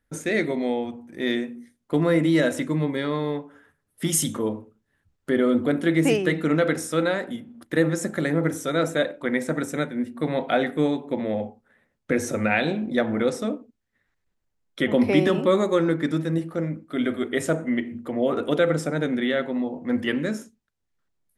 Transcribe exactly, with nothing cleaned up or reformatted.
no sé, como, eh, ¿cómo diría? Así como medio físico. Pero encuentro que si estáis Sí, con una persona y tres veces con la misma persona, o sea, con esa persona tenéis como algo como personal y amoroso que ok. compite un poco con lo que tú tenés con, con lo que esa, como otra persona tendría como, ¿me entiendes?